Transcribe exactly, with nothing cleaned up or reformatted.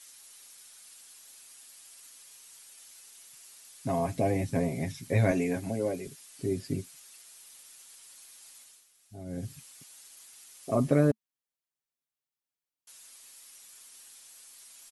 No, está bien, está bien, es, es válido, es muy válido. Sí, sí. A ver. Otra